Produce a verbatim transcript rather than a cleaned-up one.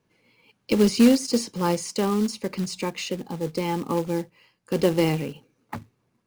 It was used to supply stones for construction of a dam over Godavari.